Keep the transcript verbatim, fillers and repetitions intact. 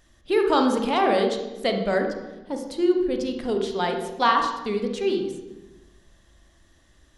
"Here comes a carriage," said Bert, as two pretty coach lights flashed through the trees.